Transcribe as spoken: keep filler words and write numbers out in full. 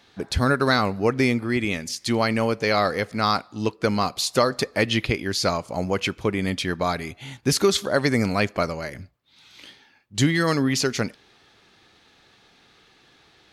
But turn it around. What are the ingredients? Do I know what they are? If not, look them up. Start to educate yourself on what you're putting into your body. This goes for everything in life, by the way. Do your own research on